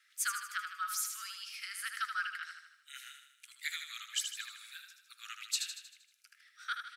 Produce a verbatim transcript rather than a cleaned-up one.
Co on tam ma w swoich zakamarkach? Mhm. Jak go robisz ten biały wywiad? A go robicie? Ha,